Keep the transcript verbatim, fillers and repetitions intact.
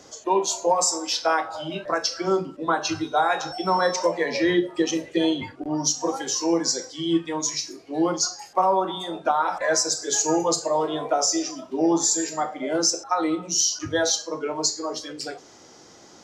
todos possam estar aqui praticando uma atividade que não é de qualquer jeito, porque a gente tem os professores aqui, tem os instrutores, para orientar essas pessoas, para orientar seja um idoso, seja uma criança, além dos diversos programas que nós temos aqui.